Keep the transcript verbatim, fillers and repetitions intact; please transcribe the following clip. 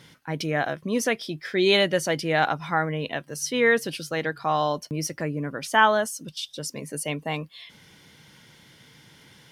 idea of music. He created this idea of harmony of the spheres, which was later called Musica Universalis, which just means the same thing.